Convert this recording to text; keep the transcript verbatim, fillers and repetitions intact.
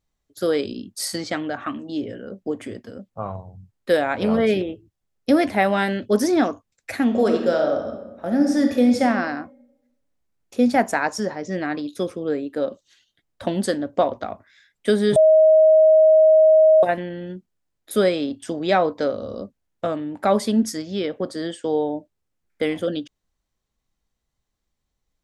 最吃香的行业了，我觉得。哦，对啊，因了解。为因为台湾，我之前有看过一个，好像是天下天下杂志还是哪里做出的一个统整的报道，就是最主要的嗯高薪职业，或者是说等于说你